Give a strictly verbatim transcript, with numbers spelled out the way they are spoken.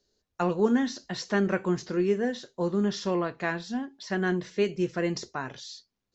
Algunes estan reconstruïdes o d'una sola casa se n'han fet diferents parts.